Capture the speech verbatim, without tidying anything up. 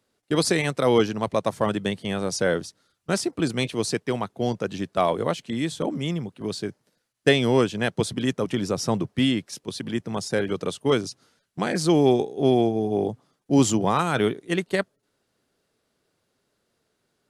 Que você entra hoje numa plataforma de Banking as a Service. Não é simplesmente você ter uma conta digital. Eu acho que isso é o mínimo que você tem hoje, né? Possibilita a utilização do Pix, possibilita uma série de outras coisas. Mas o, o, o usuário, ele quer